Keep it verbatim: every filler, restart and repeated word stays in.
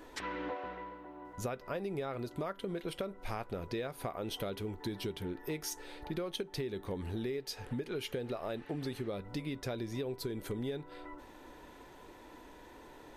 Seit einigen Jahren ist Markt und Mittelstand Partner der Veranstaltung Digital X. Die Deutsche Telekom lädt Mittelständler ein, um sich über Digitalisierung zu informieren.